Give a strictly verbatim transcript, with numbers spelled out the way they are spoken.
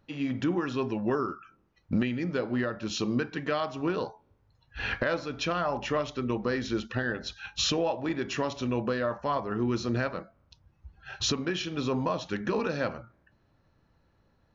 ye doers of the word, meaning that we are to submit to God's will. As a child trusts and obeys his parents, so ought we to trust and obey our Father who is in heaven. Submission is a must to go to heaven.